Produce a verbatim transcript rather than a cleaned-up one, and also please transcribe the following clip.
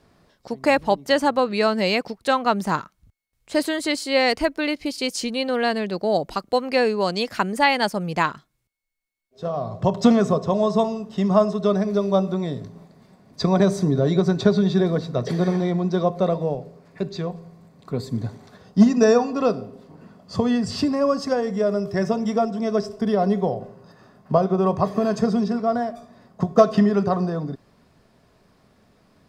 국회 법제사법위원회의 국정감사. 최순실 씨의 태블릿 피씨 진위 논란을 두고 박범계 의원이 감사에 나섭니다. 자, 법정에서 정호성, 김한수 전 행정관 등이 증언했습니다. 이것은 최순실의 것이다. 증거 능력에 문제가 없다라고 했죠. 그렇습니다. 이 내용들은 소위 신혜원 씨가 얘기하는 대선 기간 중의 것들이 아니고 말 그대로 박근혜 최순실 간의 국가 기밀을 다룬 내용들이